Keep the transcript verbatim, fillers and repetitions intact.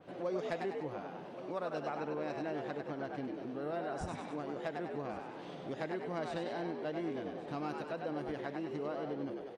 ويحركها. ورد بعض الروايات لا يحركها، لكن الرواية الأصح ويحركها يحركها شيئا قليلا كما تقدم في حديث وائل بن